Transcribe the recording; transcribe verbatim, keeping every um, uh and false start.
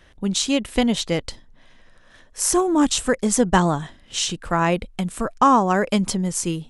When she had finished it, "So much for Isabella," she cried, "and for all our intimacy.